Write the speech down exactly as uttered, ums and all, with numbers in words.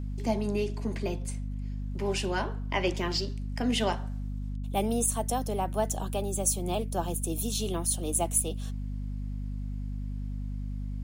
Terminée complète. Bourgeois avec un J comme joie. L'administrateur de la boîte organisationnelle doit rester vigilant sur les accès